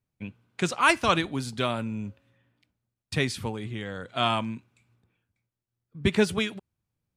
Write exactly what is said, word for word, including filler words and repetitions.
because I thought it was done tastefully here. Um, because we